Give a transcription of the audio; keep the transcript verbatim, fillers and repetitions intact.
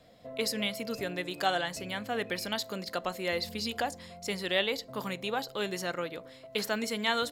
Es una institución dedicada a la enseñanza de personas con discapacidades físicas, sensoriales, cognitivas o del desarrollo. Están diseñados